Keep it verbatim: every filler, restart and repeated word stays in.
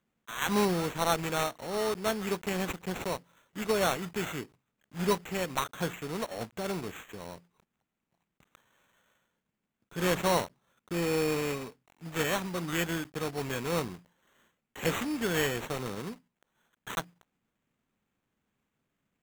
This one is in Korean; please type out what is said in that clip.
아무 사람이나 어, 난 이렇게 해석했어. 이거야, 이 뜻이. 이렇게 막 할 수는 없다는 것이죠. 그래서 그 이제 한번 예를 들어보면은 개신교회에서는 각